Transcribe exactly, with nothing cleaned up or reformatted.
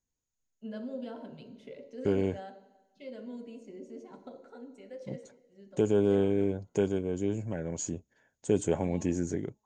你的目标很明确，就是你对的去的目的其实是想要逛街，但确实只是东对对对西太多。对对对对对，就是去买东西，最主要目的是这个。